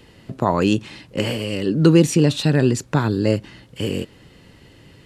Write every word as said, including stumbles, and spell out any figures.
Poi, ehm, doversi lasciare alle spalle, ehm